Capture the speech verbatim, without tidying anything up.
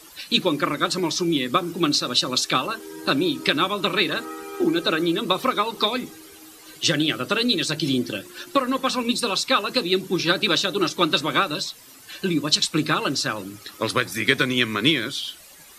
I quan carregats amb el somier vam començar a baixar l'escala, a mi, que anava al darrere, una taranyina em va fregar el coll. Ja n'hi ha de taranyines aquí dintre, però no pas al mig de l'escala, que havíem pujat i baixat unes quantes vegades. Li ho vaig explicar a l'Anselm. Els vaig dir que tenien manies.